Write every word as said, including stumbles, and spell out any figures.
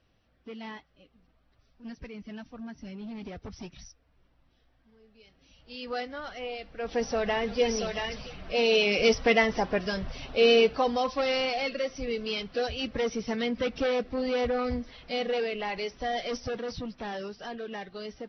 de la eh, una experiencia en la formación en ingeniería por siglos. Muy bien. Y bueno, eh, profesora Jenny, eh, Esperanza, perdón, eh, ¿cómo fue el recibimiento y precisamente qué pudieron eh, revelar esta, estos resultados a lo largo de este